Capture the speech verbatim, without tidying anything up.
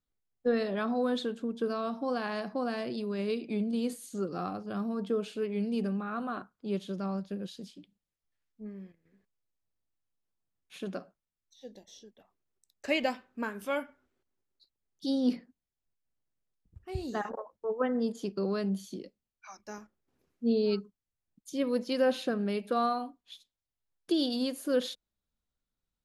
对，然后温实初知道，后来后来以为云里死了，然后就是云里的妈妈也知道了这个事情。嗯，是的。是的，是的，可以的，满分儿。一，哎来，呀，我我问你几个问题，好的。你记不记得沈眉庄第一次